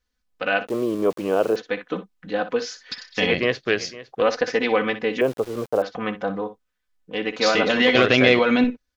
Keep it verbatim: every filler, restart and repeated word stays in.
para darte mi, mi opinión al respecto. Ya pues sé que tienes pues sí. cosas que hacer igualmente yo, entonces me estarás comentando eh, de qué va sí, la el día que lo tenga igualmente.